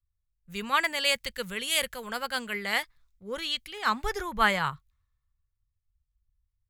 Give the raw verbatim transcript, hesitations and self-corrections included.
விமான நிலையத்துக்கு வெளியே இருக்க உணவகங்கள்ல ஒரு இட்லி ஐம்பது ரூபாயா?